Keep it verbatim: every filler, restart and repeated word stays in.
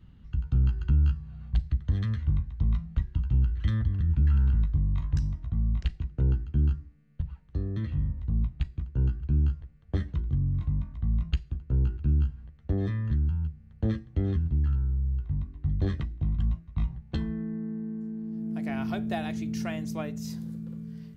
Okay, I hope that actually translates